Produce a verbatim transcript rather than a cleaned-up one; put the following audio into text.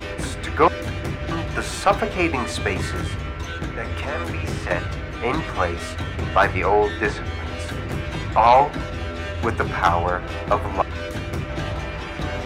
to go the suffocating spaces that can be set in place by the old disciplines, all with the power of love.